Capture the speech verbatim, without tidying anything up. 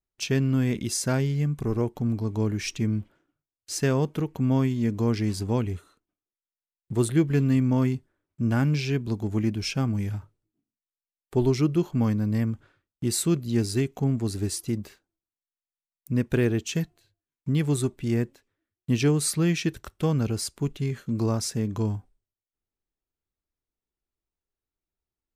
Ченно е Исаием пророком глаголющим: «Се отрок мой егоже изволих, возлюбленный мой, нанже благоволи душа моя. Положу дух мой на нем, и суд языком возвестит. Не преречет, ни возопиет, ниже услышит кто на распутьях гласа его».